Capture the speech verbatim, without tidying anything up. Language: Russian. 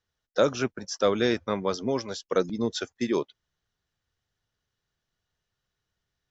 также представляет нам возможность продвинуться вперед.